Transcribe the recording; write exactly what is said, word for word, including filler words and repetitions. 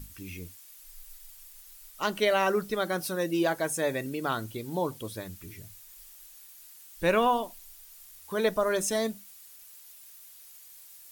semplici. Anche la, l'ultima canzone di acca sette, Mi manchi, è molto semplice. Però quelle parole semplici